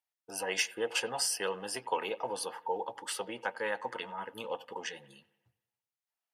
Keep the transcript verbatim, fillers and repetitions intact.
Zajišťuje přenos sil mezi koly a vozovkou a působí také jako primární odpružení.